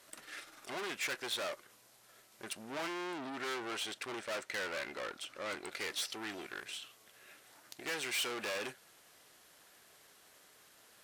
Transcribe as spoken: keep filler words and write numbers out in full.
I want you to check this out. It's one looter versus twenty-five caravan guards. Alright, okay, it's three looters. You guys are so dead.